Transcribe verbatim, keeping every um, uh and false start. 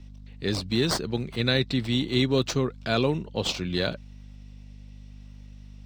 SBS এবং এনআইটিভি এই বছর অ্যালোন অস্ট্রেলিয়া